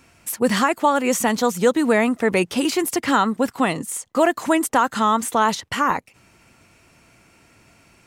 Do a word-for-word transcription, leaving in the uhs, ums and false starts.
With high-quality essentials you'll be wearing for vacations to come with Quince. Go to quince dot com slash pack